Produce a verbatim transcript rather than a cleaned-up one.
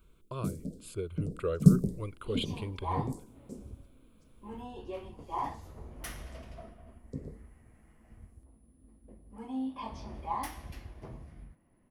Why? Said Hoopdriver when the question came to him. 문이 열립니다. 문이 닫힙니다.